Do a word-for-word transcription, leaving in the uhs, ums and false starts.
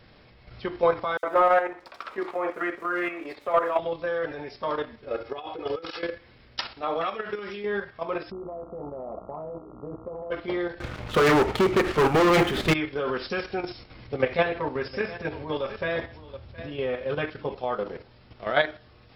two point five nine, two point three three, it started almost there, and then it started uh, dropping a little bit. Now what I'm going to do here, I'm going to see if I can uh, bind this right here, so it will keep it from moving, to see if the resistance, the mechanical resistance will affect the uh, electrical part of it. All right?